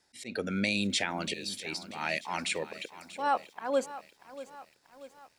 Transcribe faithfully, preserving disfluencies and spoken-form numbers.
think are the main challenges faced by onshore participants? Well, I was, I was, I was.